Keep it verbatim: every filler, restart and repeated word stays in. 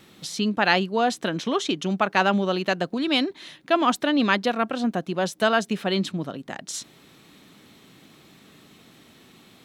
cinc paraigües translúcids, un per cada modalitat d'acolliment, que mostren imatges representatives de les diferents modalitats.